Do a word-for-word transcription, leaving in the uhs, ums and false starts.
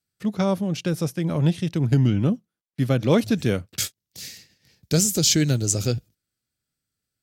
Flughafen und stellst das Ding auch nicht Richtung Himmel, ne? Wie weit leuchtet der? Das ist das Schöne an der Sache.